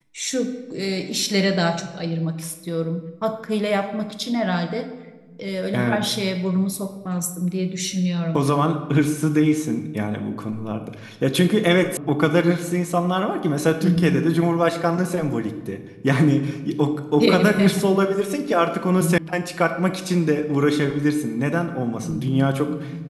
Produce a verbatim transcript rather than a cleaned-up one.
Şu e, işlere daha çok ayırmak istiyorum. Hakkıyla yapmak için herhalde e, öyle her Evet. şeye burnumu sokmazdım diye O düşünüyorum. zaman hırslı değilsin yani bu konularda. Ya çünkü evet o kadar hırslı insanlar var ki mesela Hı hı. Türkiye'de de Cumhurbaşkanlığı sembolikti. Yani o, o kadar hırslı olabilirsin ki artık onu sembolden çıkartmak için de uğraşabilirsin. Neden Hı olmasın? hı. Dünya çok